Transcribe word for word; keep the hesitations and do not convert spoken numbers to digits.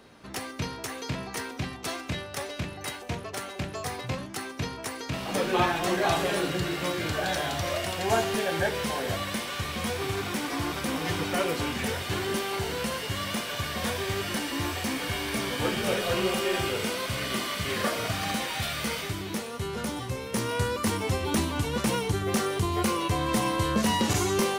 They left me a mix for you. Get the feathers in here. Are you okay with this?